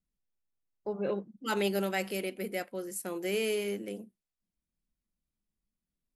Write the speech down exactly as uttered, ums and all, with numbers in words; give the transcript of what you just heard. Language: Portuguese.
O, o Flamengo não vai querer perder a posição dele.